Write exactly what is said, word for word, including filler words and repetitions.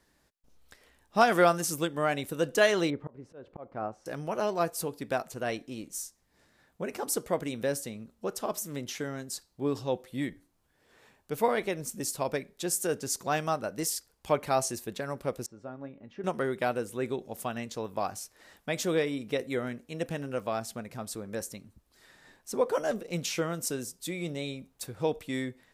Hi everyone, this is Luke Moroney for the Daily Property Search Podcast, and what I'd like to talk to you about today is, when it comes to property investing, what types of insurance will help you? Before I get into this topic, just a disclaimer that this podcast is for general purposes only and should not be regarded as legal or financial advice. Make sure you get your own independent advice when it comes to investing. So what kind of insurances do you need to help you